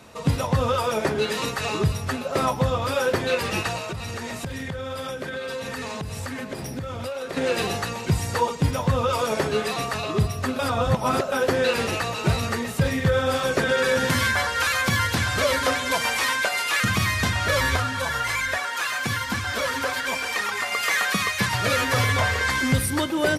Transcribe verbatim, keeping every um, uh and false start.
نصمد